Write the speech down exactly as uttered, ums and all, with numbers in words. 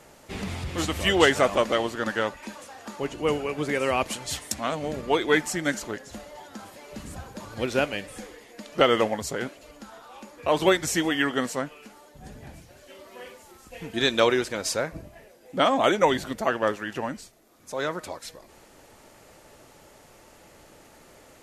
There's a few ways I thought that was going to go. What, what, what was the other options? Uh, well, wait, wait, see next week. What does that mean? That I don't want to say it. I was waiting to see what you were going to say. You didn't know what he was going to say? No, I didn't know he was going to talk about his rejoins. That's all he ever talks about.